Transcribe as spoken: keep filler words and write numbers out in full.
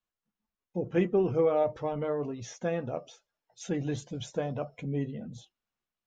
For people who are primarily stand-ups, see List of stand-up comedians.